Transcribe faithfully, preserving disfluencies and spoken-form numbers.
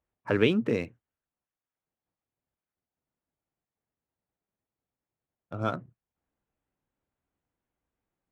¿Al veinte? Ajá.